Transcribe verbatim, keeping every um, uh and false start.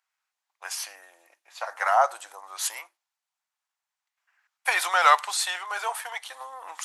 esse, esse agrado, digamos assim. Fez o melhor possível, mas é um filme que não,